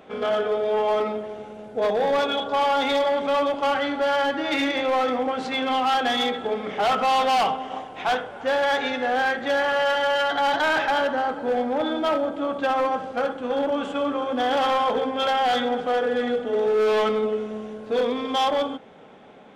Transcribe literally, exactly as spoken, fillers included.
وهو القاهر فوق عباده ويرسل عليكم حفظة حتى إذا جاء أحدكم الموت توفته رسلنا وهم لا يفرطون ثم رد